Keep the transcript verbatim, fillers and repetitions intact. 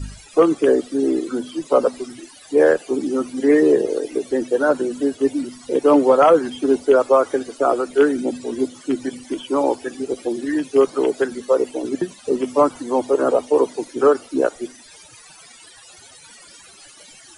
comme qui a été reçu par la police pour inaugurer euh, le quinquennat des deux élus. Et donc voilà, je suis resté là-bas quelques temps avec eux, ils m'ont posé toutes les questions auxquelles j'ai répondu, d'autres auxquelles je n'ai pas répondu, et je pense qu'ils vont faire un rapport au procureur qui a pris.